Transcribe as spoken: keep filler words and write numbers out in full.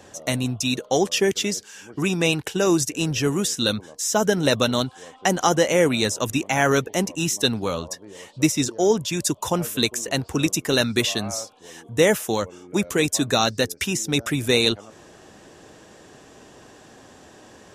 And indeed, all churches remain closed in Jerusalem, southern Lebanon, and other areas of the Arab and Eastern world. This is all due to conflicts and political ambitions. Therefore, we pray to God that peace may prevail